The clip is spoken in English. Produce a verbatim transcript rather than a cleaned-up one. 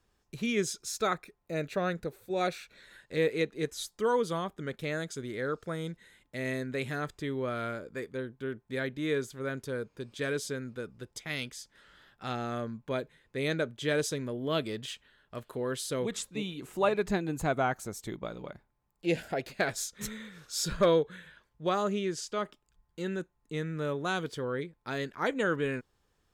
he is stuck and trying to flush. It, it it throws off the mechanics of the airplane, and they have to. Uh, they they're, they're the idea is for them to to jettison the the tanks, um, but they end up jettisoning the luggage, of course. So which the flight attendants have access to, by the way. Yeah, I guess. So while he is stuck in the in the lavatory, and I've never been in